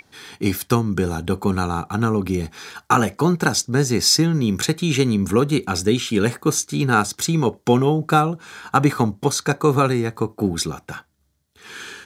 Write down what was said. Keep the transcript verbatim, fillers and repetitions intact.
I v tom byla dokonalá analogie, ale kontrast mezi silným přetížením v lodi a zdejší lehkostí nás přímo ponoukal, abychom poskakovali jako kůzlata.